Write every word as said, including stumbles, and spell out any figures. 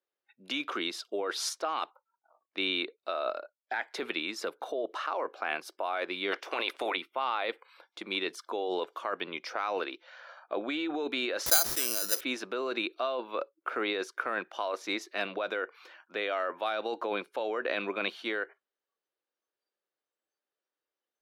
decrease or stop the uh, activities of coal power plants by the year twenty forty-five to meet its goal of carbon neutrality. Uh, we will be assessing the feasibility of Korea's current policies and whether they are viable going forward, and we're going to hear